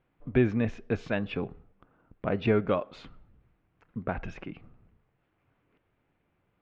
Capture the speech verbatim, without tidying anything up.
Business Essential by Joe Gotts. Battersky.